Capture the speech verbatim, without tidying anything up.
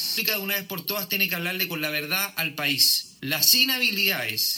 de una vez por todas tiene que hablarle con la verdad al país. Las inhabilidades